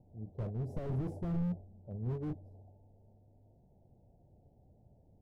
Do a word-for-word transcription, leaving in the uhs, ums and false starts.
You can resize this one and move it